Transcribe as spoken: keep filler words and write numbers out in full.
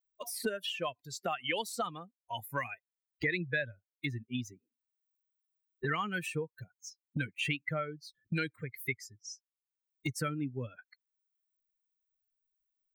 Surf Shop to start your summer off right. Getting better isn't easy. There are no shortcuts, no cheat codes, no quick fixes. It's only work.